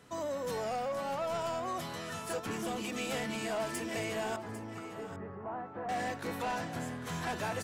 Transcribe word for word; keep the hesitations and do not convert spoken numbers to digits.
Oh, oh, oh. So please don't give me any ultimatum. This is my sacrifice. I gotta